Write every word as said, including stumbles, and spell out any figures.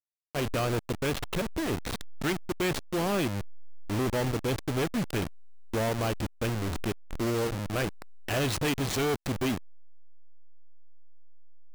I dine at the best cafes, drink the best wine, live on the best of everything, while my defenders get poor and late, as they deserve to be.